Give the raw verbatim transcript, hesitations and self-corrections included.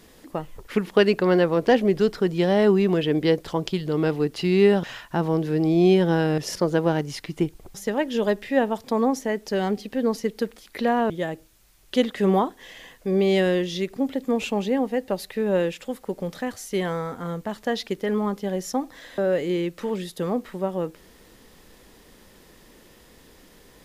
quoi. Vous le prenez comme un avantage, mais d'autres diraient, oui, moi j'aime bien être tranquille dans ma voiture avant de venir, euh, sans avoir à discuter. C'est vrai que j'aurais pu avoir tendance à être un petit peu dans cette optique-là il y a quelques mois, mais euh, j'ai complètement changé en fait parce que euh, je trouve qu'au contraire c'est un, un partage qui est tellement intéressant euh, et pour justement pouvoir... Euh,